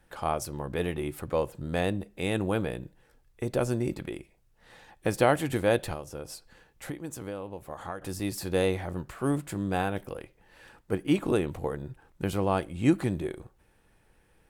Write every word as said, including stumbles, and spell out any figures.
cause of morbidity for both men and women, it doesn't need to be. As Doctor Javed tells us, treatments available for heart disease today have improved dramatically, but equally important, there's a lot you can do.